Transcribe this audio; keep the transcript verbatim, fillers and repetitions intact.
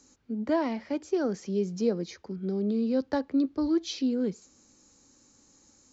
Да, я хотела съесть девочку, но у нее так не получилось.